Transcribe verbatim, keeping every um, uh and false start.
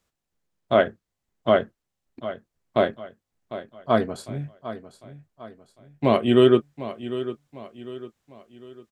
はい。はい。はい。はい。はい。はい。ありますね。ありますね。ありますね。まあ、いろいろ、まあ、いろいろ、まあ、いろいろ、まあ、いろいろ